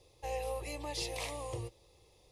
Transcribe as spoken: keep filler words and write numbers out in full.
होगी मशहूर।